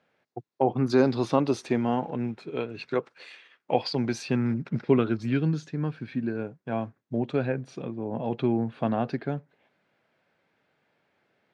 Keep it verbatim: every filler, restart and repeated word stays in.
Auch 'n sehr interessantes Thema und, äh, ich glaube, auch so 'n bisschen 'n polarisierendes Thema für viele, ja, Motorheads, also Autofanatiker.